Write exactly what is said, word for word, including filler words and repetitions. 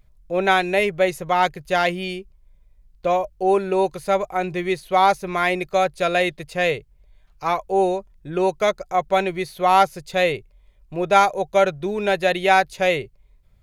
ओना नहि बैसबाक चाही, तऽ ओ लोकसभ अन्धविश्वास मानि कऽ चलैत छै आ ओ लोकक अपन विश्वास छै, मुदा ओकर दू नजरिया छै।